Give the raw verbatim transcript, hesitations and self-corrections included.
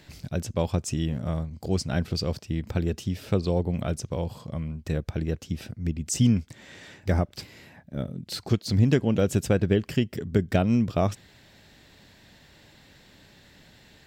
als aber auch hat sie äh, großen Einfluss auf die Palliativversorgung, als aber auch ähm, der Palliativmedizin gehabt. Äh, kurz zum Hintergrund, als der Zweite Weltkrieg begann, brach